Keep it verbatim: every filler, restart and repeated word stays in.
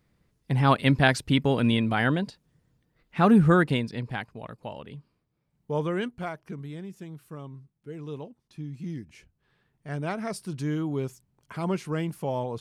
and how it impacts people and the environment. How do hurricanes impact water quality? Well, their impact can be anything from very little to huge. And that has to do with how much rainfall a